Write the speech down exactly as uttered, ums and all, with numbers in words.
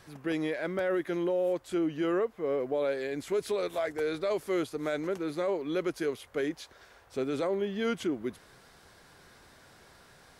Bringing American law to Europe. Uh, well, in Switzerland, like, there's no First Amendment, there's no liberty of speech, so there's only YouTube. Which